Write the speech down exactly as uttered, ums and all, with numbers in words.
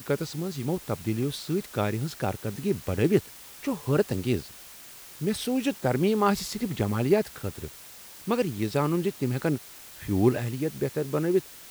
شرکتس منٛز یمو تبدیلیو سۭتۍ كارِ ہٕنز کارکردگی بڑٲوتھ چھ حیرت انگیز۔ مےٚ سوچ ز ترمیم آسہ صرف جمالیات خٲطرٕ، مگر یہ زانن ز تم ہیکن فیول اہلیت بہتر بنٲوتھ